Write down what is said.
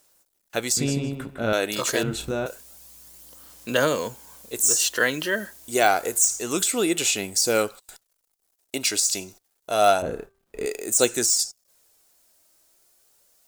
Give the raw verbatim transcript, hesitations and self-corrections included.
Have you seen uh, any okay. trailers for that? No. It's The Stranger? Yeah, it's it looks really interesting. So, interesting. Uh, it's like this